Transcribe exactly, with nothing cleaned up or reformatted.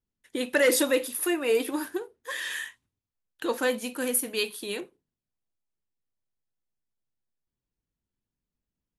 E peraí, deixa eu ver o que foi mesmo. Qual foi a dica que eu recebi aqui?